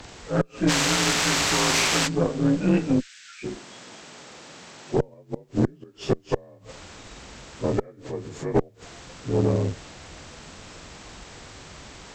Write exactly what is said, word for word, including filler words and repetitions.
Well, I love music since uh, my daddy played the fiddle. And, uh,